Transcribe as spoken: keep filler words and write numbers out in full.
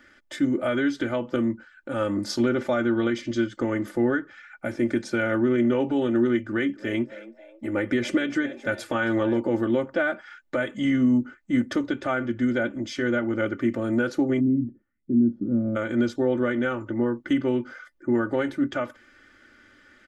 to others to help them um, solidify their relationships going forward. I think it's a really noble and a really great thing. You might be a schmendrick, that's fine, we'll look overlooked at, but you you took the time to do that and share that with other people, and that's what we need in this uh, in this world right now. The more people who are going through tough